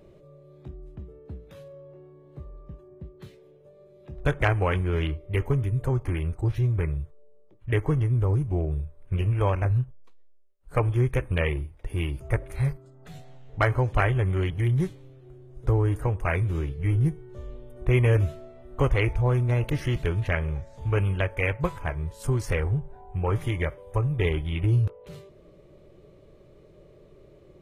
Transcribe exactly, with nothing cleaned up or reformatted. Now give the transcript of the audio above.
Tất cả mọi người đều có những câu chuyện của riêng mình, đều có những nỗi buồn, những lo lắng. Không dưới cách này thì cách khác. Bạn không phải là người duy nhất, tôi không phải người duy nhất. Thế nên, có thể thôi ngay cái suy tưởng rằng mình là kẻ bất hạnh, xui xẻo mỗi khi gặp vấn đề gì đi.